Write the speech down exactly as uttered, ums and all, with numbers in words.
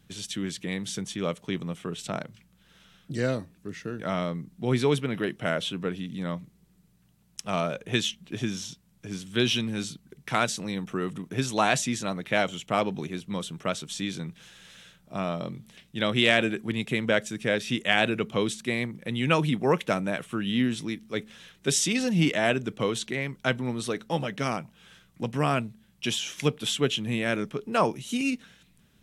to his game since he left Cleveland the first time. Yeah, for sure. Um, well, he's always been a great passer, but he, you know, uh, his his his vision has constantly improved. His last season on the Cavs was probably his most impressive season. Um, you know, he added when he came back to the Cavs, he added a post game, and you know he worked on that for years. Like the season he added the post game, everyone was like, "Oh my God, LeBron just flipped the switch and he added a post." No, he.